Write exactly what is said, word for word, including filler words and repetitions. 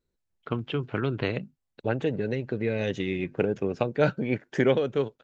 그럼 좀 별론데? 완전 연예인급이어야지. 그래도 성격이 들어도